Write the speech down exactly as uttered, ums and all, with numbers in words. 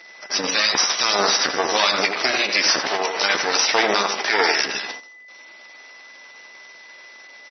advance funds to provide liquidity support over a three-month period.